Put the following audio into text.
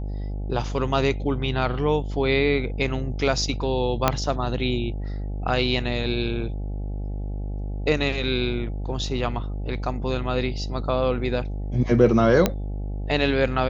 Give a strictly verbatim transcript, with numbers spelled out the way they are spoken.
la forma de culminarlo fue en un clásico Barça-Madrid ahí en el, en el, ¿cómo se llama? El campo del Madrid, se me acaba de olvidar. ¿En el Bernabéu? En el Bernabéu.